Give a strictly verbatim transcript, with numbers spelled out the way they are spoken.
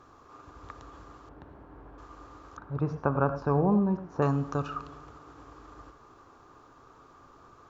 реставрационный центр